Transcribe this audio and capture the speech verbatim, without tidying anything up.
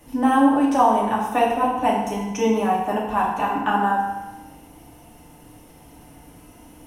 Naw oedolyn a phedwar plentyn driniaeth yn y parc am anaf.